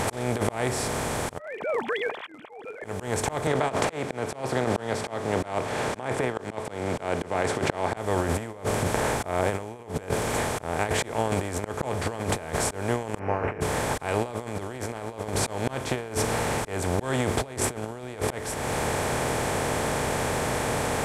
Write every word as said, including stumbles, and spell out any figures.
device. It's going to bring us talking about tape, and it's also going to bring us talking about my favorite muffling uh, device, which I'll have a review of uh, in a little bit, uh, actually on these, and they're called DrumTechs. They're new on the market. I love them. The reason I love them so much is, is where you place them really affects